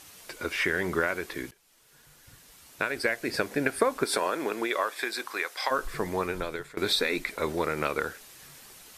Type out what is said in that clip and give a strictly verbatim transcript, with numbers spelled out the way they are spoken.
of sharing gratitude. Not exactly something to focus on when we are physically apart from one another for the sake of one another.